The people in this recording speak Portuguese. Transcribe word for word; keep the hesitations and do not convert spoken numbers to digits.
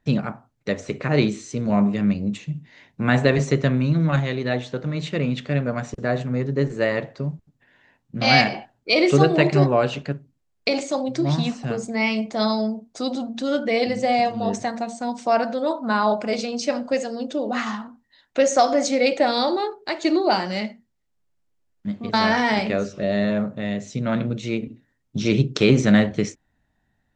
Sim, a- deve ser caríssimo, obviamente, mas deve ser também uma realidade totalmente diferente. Caramba, é uma cidade no meio do deserto, não É, é? eles Toda são muito, tecnológica. eles são muito ricos, Nossa, né? Então, tudo, tudo deles muito é uma dinheiro. ostentação fora do normal. Pra gente é uma coisa muito uau. O pessoal da direita ama aquilo lá, né? Exato, porque é, Mas é- é sinônimo de, de riqueza, né?